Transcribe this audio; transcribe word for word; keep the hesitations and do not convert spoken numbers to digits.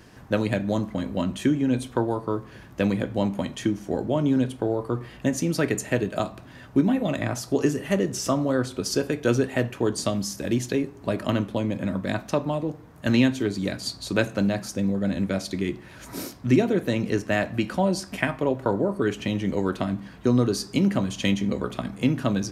Then we had one point one two units per worker. Then we had one point two four one units per worker, and it seems like it's headed up. We might want to ask, well, is it headed somewhere specific? Does it head towards some steady state, like unemployment in our bathtub model? And the answer is yes. So that's the next thing we're going to investigate. The other thing is that because capital per worker is changing over time, you'll notice income is changing over time. Income is